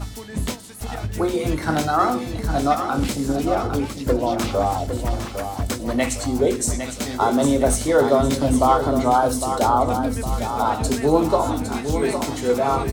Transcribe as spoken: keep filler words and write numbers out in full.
We in Kununurra are not unfamiliar with the long drive. In the next few weeks, uh, many of us here are going to embark on drives to Darwin, uh, to Wollongong. Here's a picture of our